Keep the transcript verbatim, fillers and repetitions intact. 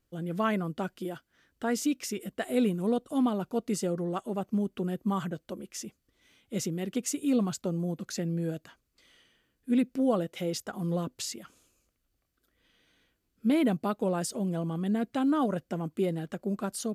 ja vainon takia tai siksi, että elinolot omalla kotiseudulla ovat muuttuneet mahdottomiksi, esimerkiksi ilmastonmuutoksen myötä. Yli puolet heistä on lapsia. Meidän pakolaisongelmamme näyttää naurettavan pieneltä, kun katsoo